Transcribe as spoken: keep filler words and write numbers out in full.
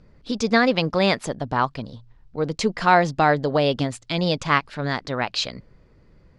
He did not even glance at the balcony, where the two cars barred the way against any attack from that direction.